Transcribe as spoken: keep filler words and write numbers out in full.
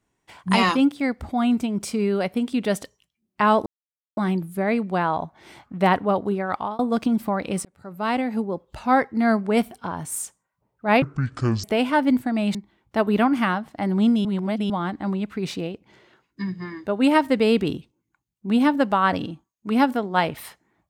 Yeah. I think you're pointing to, I think you just outlined very well that what we are all looking for is a provider who will partner with us, right? Because they have information that we don't have and we need, we want, and we appreciate. Mm-hmm. But we have the baby. We have the body. We have the life.